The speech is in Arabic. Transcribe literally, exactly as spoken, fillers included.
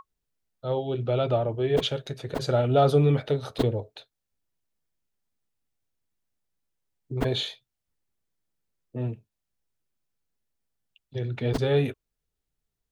أول بلد عربية شاركت في كأس العالم، لا أظن محتاج اختيارات. ماشي. مم. الجزائر.